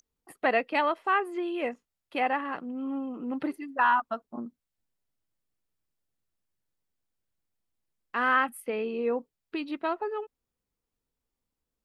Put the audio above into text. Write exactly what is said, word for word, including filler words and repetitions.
Espera, que ela fazia, que era, não, não precisava. Ah, sei, eu pedi pra ela fazer um.